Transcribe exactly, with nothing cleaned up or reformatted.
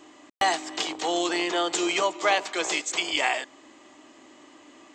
Keep holding on to your breath, cause it's the end.